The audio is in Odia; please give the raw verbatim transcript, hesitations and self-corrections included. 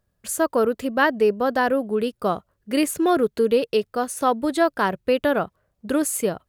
ସ୍ପର୍ଶ କରୁଥିବା ଦେବଦାରୁଗୁଡ଼ିକ ଗ୍ରୀଷ୍ମ ଋତୁରେ ଏକ ସବୁଜ କାର୍ପେଟର ଦୃଶ୍ୟ ।